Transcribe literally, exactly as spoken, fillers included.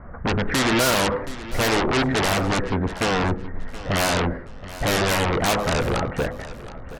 With a three D model, panning into the object is the same as panning on the outside of an object.